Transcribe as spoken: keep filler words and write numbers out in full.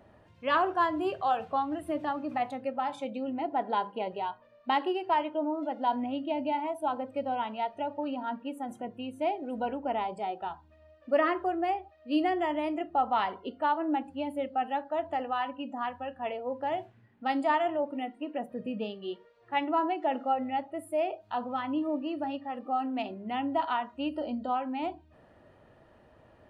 राहुल गांधी और कांग्रेस नेताओं की बैठक के बाद शेड्यूल में बदलाव किया गया। बाकी के कार्यक्रमों में बदलाव नहीं किया गया है। स्वागत के दौरान यात्रा को यहाँ की संस्कृति से रूबरू कराया जाएगा। बुरहानपुर में रीना नरेंद्र पवार इक्यावन मटकियां सिर पर रखकर तलवार की धार पर खड़े होकर बंजारा लोक नृत्य की प्रस्तुति देंगी। खंडवा में गणगौर नृत्य से अगवानी होगी। वहीं खरगोन में नर्मदा आरती तो इंदौर में